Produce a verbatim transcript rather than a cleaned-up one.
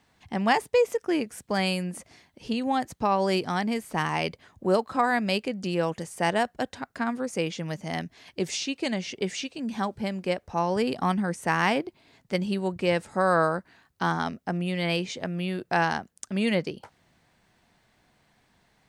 And Wes basically explains he wants Paulie on his side. Will Kara make a deal to set up a t- conversation with him? If she can, if she can help him get Paulie on her side, then he will give her um, immunity. Immu- uh, immunity.